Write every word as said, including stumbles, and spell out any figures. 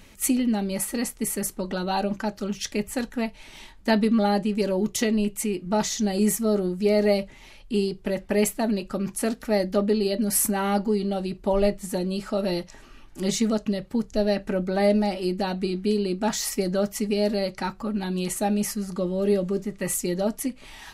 Cilj nam je sresti se s poglavarom Katoličke crkve da bi mladi vjeroučenici baš na izvoru vjere i pred predstavnikom crkve dobili jednu snagu i novi polet za njihove životne puteve, probleme i da bi bili baš svjedoci vjere, kako nam je sam Isus govorio, budite svjedoci,